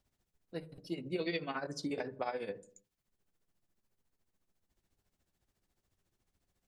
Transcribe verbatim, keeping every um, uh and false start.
最近六月吗？还是七月还是八月？